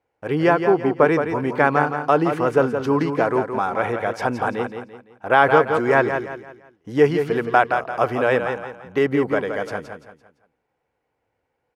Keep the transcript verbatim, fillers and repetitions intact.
रियाको विपरीत भूमिकामा अली फजल जोडीका रूपमा रहेका छन् भने राघव जुयालले यही फिल्मबाट अभिनयमा डेब्यू गरेका छन्।